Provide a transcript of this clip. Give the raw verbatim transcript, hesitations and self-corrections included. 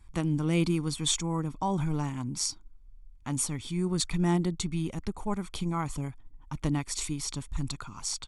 Then the lady was restored of all her lands, and Sir Hugh was commanded to be at the court of King Arthur at the next feast of Pentecost.